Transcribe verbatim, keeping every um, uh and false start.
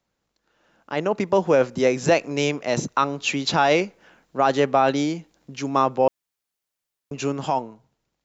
I know people who have the exact name as Ang Chwee Chai Rajabali Jumabhoy and Jing Jun Hong